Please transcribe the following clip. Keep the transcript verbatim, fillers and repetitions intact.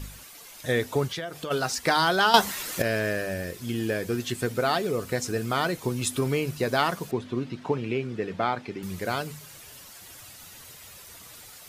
Eh, concerto alla Scala eh, il dodici febbraio, l'Orchestra del Mare con gli strumenti ad arco costruiti con i legni delle barche dei migranti.